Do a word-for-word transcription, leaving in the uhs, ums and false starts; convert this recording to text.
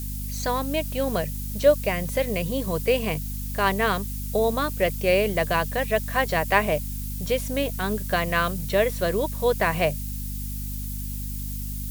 सौम्य tumour, जो cancer नहीं होते हैं, का नाम ओमा प्रत्यय लगाकर रखा जाता है, जिसमें अंग का नाम जड़ स्वरूप होता है।